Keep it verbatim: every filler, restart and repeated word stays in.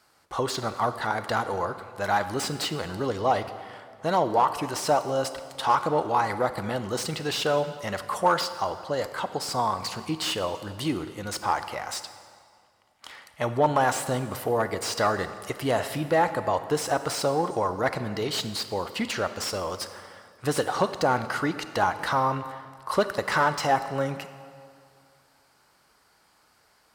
posted on archive dot org that I've listened to and really like. Then I'll walk through the set list, talk about why I recommend listening to the show, and of course, I'll play a couple songs from each show reviewed in this podcast. And one last thing before I get started. If you have feedback about this episode or recommendations for future episodes, visit hooked on creek dot com, click the contact link,